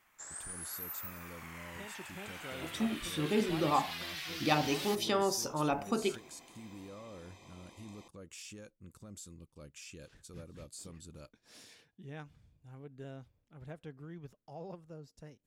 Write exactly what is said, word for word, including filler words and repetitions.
Tout se résoudra. Gardez confiance en la protection. Yeah, I would uh, I would have to agree with all of those takes.